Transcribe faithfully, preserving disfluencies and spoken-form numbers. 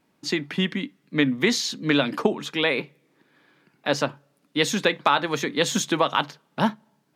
set Pippi, men hvis melankolsk lag. Altså, jeg synes da ikke bare, det var sjovt. Jeg synes, det var ret... Hvad?